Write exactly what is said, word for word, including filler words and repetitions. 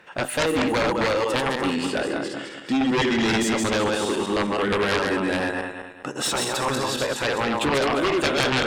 A fairly well-worked out these days. Do you really need someone else sort of lumbering around in there? But at the same time, as a spectator, I enjoy it. I really don't know